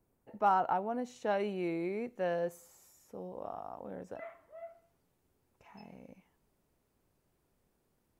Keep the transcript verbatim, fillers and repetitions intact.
But I want to show you the, so, uh, where is it? Okay.